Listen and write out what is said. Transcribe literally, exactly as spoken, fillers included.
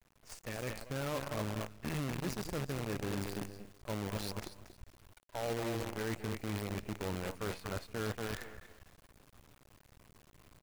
statics now. Um, this is something that is almost always very confusing to people in their first semester.